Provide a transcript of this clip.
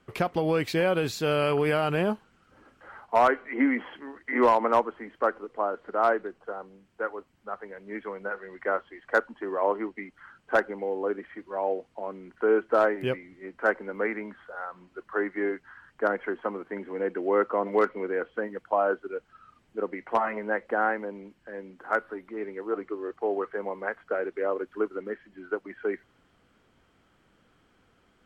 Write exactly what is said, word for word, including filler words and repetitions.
a couple of weeks out as uh, we are now? I, he was, he, well, I mean, obviously he spoke to the players today, but um, that was nothing unusual in that in regards to his captaincy role. He'll be taking a more leadership role on Thursday. Yep. He'll be taking the meetings, um, the preview, going through some of the things we need to work on, working with our senior players that are that'll be playing in that game, and, and hopefully getting a really good rapport with them on match day to be able to deliver the messages that we see.